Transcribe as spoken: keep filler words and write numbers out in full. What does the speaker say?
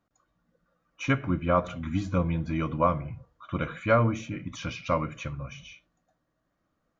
Ciepły wiatr gwizdał między jodłami, które chwiały się i trzeszczały w ciemności.